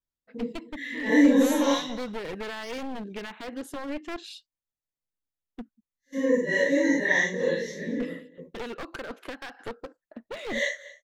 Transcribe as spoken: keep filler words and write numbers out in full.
هو عنده د- دراعين من جناحات بس هو ما بيطيرش. ده فين الدراعين دول؟ الأكرة بتاعته.